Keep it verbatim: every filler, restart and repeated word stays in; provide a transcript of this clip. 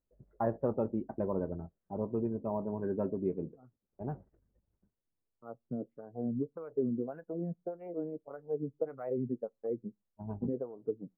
IELTS ছাড়া তো আর কি অ্যাপ্লাই করা যাবে না, আর ততদিনে তো আমাদের মনে রেজাল্টও দিয়ে ফেলবে, তাই না? আচ্ছা আচ্ছা, হ্যাঁ বুঝতে পারছি বন্ধু, মানে তুমি হচ্ছে অনেক মানে পড়াশোনা শেষ করে বাইরে যেতে চাচ্ছ তাই কি? হ্যাঁ, হ্যাঁ। তুমি এটা বলতেছো?